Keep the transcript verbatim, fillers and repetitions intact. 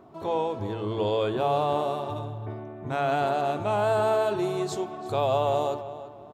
Kovilloja, nämä lisukkaat.